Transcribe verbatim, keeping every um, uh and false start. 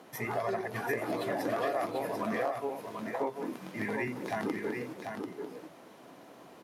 aba arahageze abari aho baboneraho ko ibirori bitangiye